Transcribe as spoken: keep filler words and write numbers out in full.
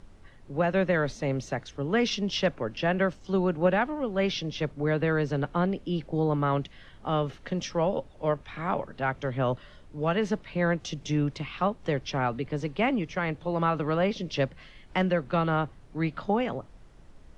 Whether they're a same-sex relationship or gender fluid, whatever relationship where there is an unequal amount of control or power, Doctor Hill, what is a parent to do to help their child? Because, again, you try and pull them out of the relationship, and they're gonna recoil.